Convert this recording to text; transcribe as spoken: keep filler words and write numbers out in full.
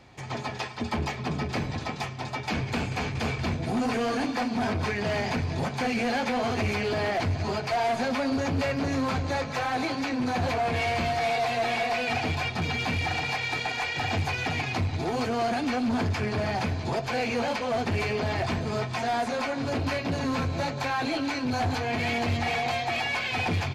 ஊரோரங்கம்மாக்குள்ள ஒத்தையில போகையில ஒத்தாச பண்ணுங்கன்னு ஒத்த காலில் நின்னவளே ஊரோரங்கம்மாக்குள்ள ஒத்தையில போகையில ஒத்தாச பண்ணுங்கன்னு ஒத்த காலில் நின்னவளே